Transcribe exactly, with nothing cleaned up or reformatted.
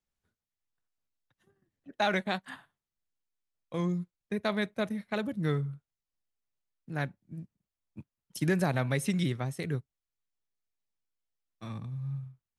Tao được hả? Ừ, thế tao tao thấy khá là bất ngờ là chỉ đơn giản là mày xin nghỉ và sẽ được. Ờ.